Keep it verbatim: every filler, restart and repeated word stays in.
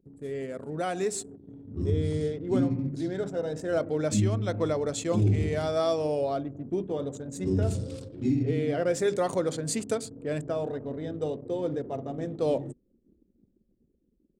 este, rurales. Eh, y bueno, primero es agradecer a la población la colaboración que ha dado al instituto, a los censistas. Eh, agradecer el trabajo de los censistas que han estado recorriendo todo el departamento